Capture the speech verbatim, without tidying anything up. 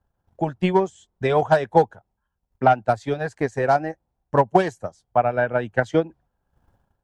cultivos de hoja de coca, plantaciones que serán propuestas para la erradicación